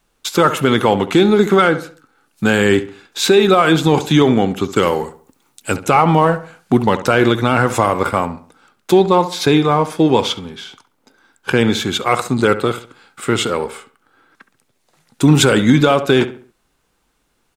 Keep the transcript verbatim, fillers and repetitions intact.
Straks ben ik al mijn kinderen kwijt. Nee, Sela is nog te jong om te trouwen. En Tamar moet maar tijdelijk naar haar vader gaan, totdat Sela volwassen is. Genesis achtendertig, vers elf. Toen zei Juda tegen